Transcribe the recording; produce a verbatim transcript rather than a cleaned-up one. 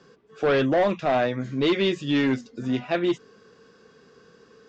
For a long time, navies used the heavy